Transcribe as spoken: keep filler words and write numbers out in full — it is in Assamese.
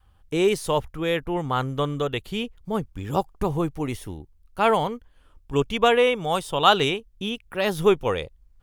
এই ছফ্টৱেৰটোৰ মানদণ্ড দেখি মই বিৰক্ত হৈ পৰিছোঁ কাৰণ প্ৰতিবাৰেই মই চলালেই ই ক্ৰেশ্ব হৈ পৰে।